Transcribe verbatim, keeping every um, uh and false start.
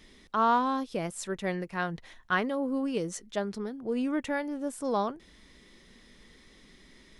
"Ah, yes," returned the Count. "I know who he is. Gentlemen, will you return to the salon?"